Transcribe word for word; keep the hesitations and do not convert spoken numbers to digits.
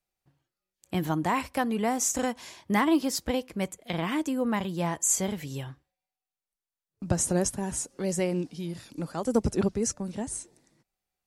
En vandaag kan u luisteren naar een gesprek met Radio Maria Servië. Beste luisteraars, wij zijn hier nog altijd op het Europees Congres.